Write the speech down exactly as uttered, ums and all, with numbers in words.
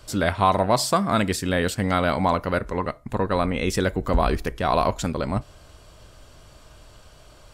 silleen harvassa, ainakin silleen, jos hengailee omalla kaveriporukalla, niin ei siellä kukaan vaan yhtäkkiä ala oksentelemaan.